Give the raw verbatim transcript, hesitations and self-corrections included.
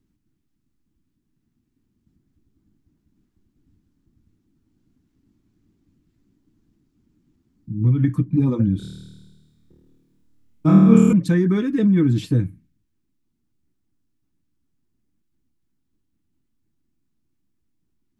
Bunu bir kutlayalım diyorsun. Lan dostum, çayı böyle demliyoruz işte.